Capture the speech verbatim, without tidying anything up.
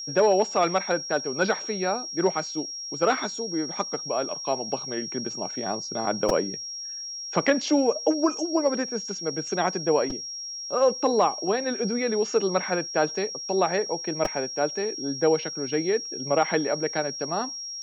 الدواء وصل على المرحلة الثالثة ونجح فيها بيروح على السوق، وإذا راح على السوق بيحقق بقى الأرقام الضخمة اللي الكل بيصنع فيها عن الصناعة الدوائية. فكنت شو أول أول ما بديت أستثمر بالصناعات الدوائية اطلع وين الأدوية اللي وصلت للمرحلة الثالثة، اطلع هيك أوكي المرحلة الثالثة الدواء شكله جيد، المراحل اللي قبلها كانت تمام،